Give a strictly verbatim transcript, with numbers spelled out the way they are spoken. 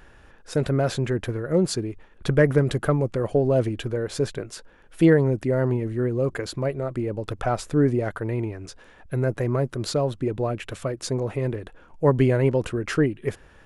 sent a messenger to their own city to beg them to come with their whole levy to their assistance, fearing that the army of Eurylochus might not be able to pass through the Acarnanians, and that they might themselves be obliged to fight single-handed, or be unable to retreat if